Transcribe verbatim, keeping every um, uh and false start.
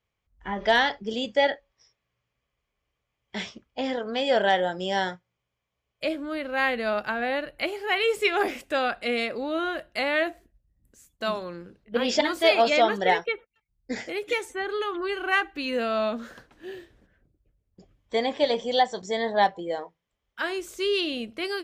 Acá, glitter. Ay, es medio raro, amiga. Es muy raro. A ver, es rarísimo esto. Eh, wood, earth, stone. Brillante. Ay, no sé, o sombra. Tenés que, tenés que hacerlo muy rápido. Tenés que elegir las opciones rápido. Ay, sí. Tengo